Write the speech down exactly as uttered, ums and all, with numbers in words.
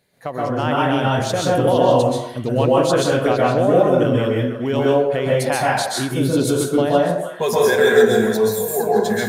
covers ninety-nine percent of the loans, and the one percent that got more than a million will pay tax. Ethan, is this a good plan? Well, it's better than it was before.